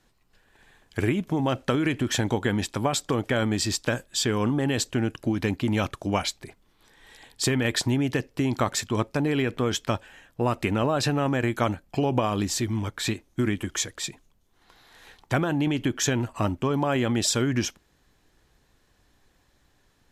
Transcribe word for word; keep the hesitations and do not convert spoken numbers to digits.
Riippumatta yrityksen kokemista vastoinkäymisistä se on menestynyt kuitenkin jatkuvasti. Cemex nimitettiin kaksituhattaneljätoista latinalaisen Amerikan globaalisimmaksi yritykseksi. Tämän nimityksen antoi Miamissa Yhdys